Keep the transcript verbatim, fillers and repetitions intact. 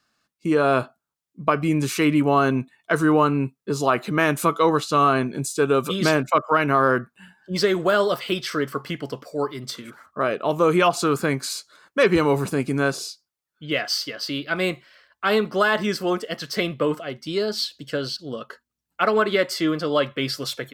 he, uh, by being the shady one, everyone is like, man, fuck Oberstein, instead of, he's, man, fuck Reinhard. He's a well of hatred for people to pour into. Right, although he also thinks, maybe I'm overthinking this. Yes, yes. He, I mean, I am glad he is willing to entertain both ideas, because, look, I don't want to get too into, like, baseless speculation.